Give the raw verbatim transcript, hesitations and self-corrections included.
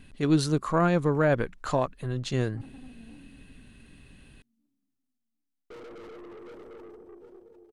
It was the cry of a rabbit caught in a gin.